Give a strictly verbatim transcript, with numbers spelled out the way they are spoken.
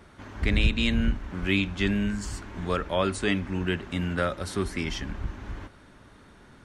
Canadian regions were also included in the association.